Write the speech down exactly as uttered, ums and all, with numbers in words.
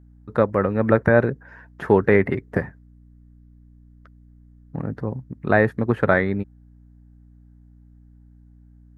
कब बड़े होंगे, अब लगता है यार छोटे ही ठीक थे। मुझे तो लाइफ में कुछ रहा ही नहीं।